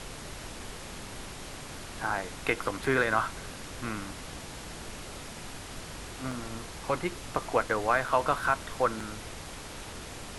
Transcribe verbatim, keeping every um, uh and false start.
ใช่เก่งสมชื่อเลยเนาะอืมอืมคนที่ประกวด The Voice เขาก็คัดคน